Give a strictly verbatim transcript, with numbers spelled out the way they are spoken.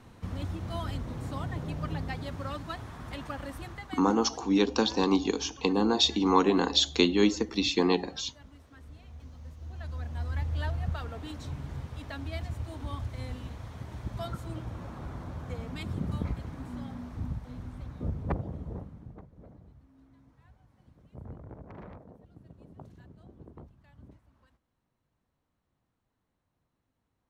México, en Tucson, aquí por la calle Broadway, el cual recientemente... Manos cubiertas de anillos, enanas y morenas, que yo hice prisioneras. Estuvo la gobernadora Claudia Pavlovich y también estuvo el cónsul de México en Tucson, el señor.